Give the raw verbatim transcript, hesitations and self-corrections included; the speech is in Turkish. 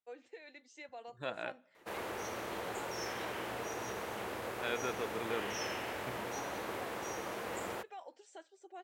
LoL'de öyle bir şey var hatta sen Evet, evet hatırlıyorum. Ben otur saçma sapan